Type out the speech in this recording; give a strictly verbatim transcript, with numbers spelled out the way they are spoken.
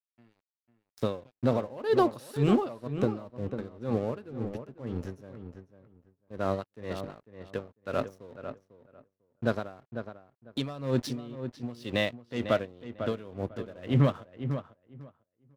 そう。だから、あれなんかすごい上がってんなと思ったけど、でもあれでもビットコイン全然値段上がってねえしなって思ったら、そう。だから、だから、今のうちに、もしね、ペイパルにドルを持ってたら、今、今、今、